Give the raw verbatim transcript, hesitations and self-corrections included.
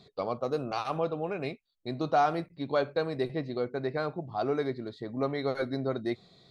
তো আমার তাদের নাম হয়তো মনে নেই, কিন্তু তা আমি কয়েকটা আমি দেখেছি, কয়েকটা দেখে আমার খুব ভালো লেগেছিল, সেগুলো আমি কয়েকদিন ধরে দেখি।